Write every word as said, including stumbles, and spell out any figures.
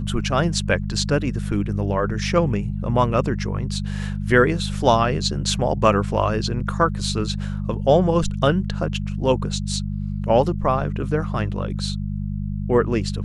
which I inspect to study the food in the larder show me, among other joints, various flies and small butterflies and carcasses of almost untouched locusts, all deprived of their hind legs, or at least of